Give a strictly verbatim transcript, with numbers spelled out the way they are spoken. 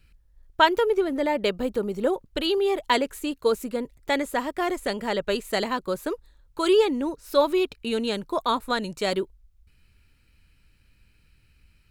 పంతొమ్మిది వందల డబ్బై తొమ్మిదిలో ప్రీమియర్ అలెక్సీ కోసిగిన్ తన సహకార సంఘాలపై సలహా కోసం కురియన్ను సోవియట్ యూనియన్కు ఆహ్వానించారు.